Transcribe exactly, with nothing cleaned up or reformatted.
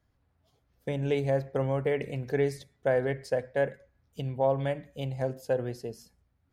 Finley has promoted increased private sector involvement in health services.